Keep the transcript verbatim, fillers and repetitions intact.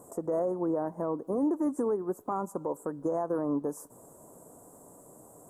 Today, we are held individually responsible for gathering this